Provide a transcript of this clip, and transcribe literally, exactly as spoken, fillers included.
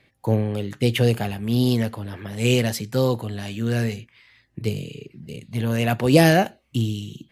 con el techo de calamina, con las maderas y todo, con la ayuda de, de, de, de lo de la pollada, y,